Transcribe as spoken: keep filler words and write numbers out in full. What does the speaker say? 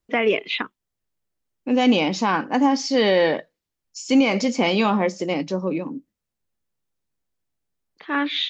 在脸上。用在脸上，那它是洗脸之前用还是洗脸之后用？它是